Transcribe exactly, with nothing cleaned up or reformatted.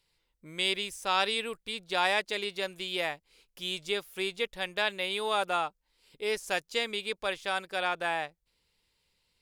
मेरी सारी रुट्टी जाया चली जंदी ऐ की जे फ्रिज ठंडा नेईं होआ दा, एह् सच्चैं मिगी परेशान करा दा ऐ।